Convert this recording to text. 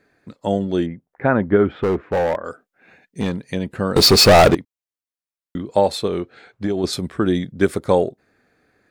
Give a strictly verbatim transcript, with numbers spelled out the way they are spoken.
only kind of go so far in, in a current society. To also deal with some pretty difficult